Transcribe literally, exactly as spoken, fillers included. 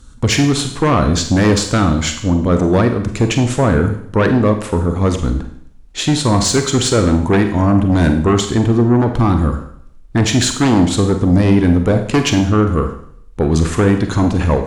But she was surprised, nay astonished, when by the light of the kitchen fire brightened up for her husband, she saw six or seven great armed men burst into the room upon her, and she screamed so that the maid in the back kitchen heard her, but was afraid to come to help.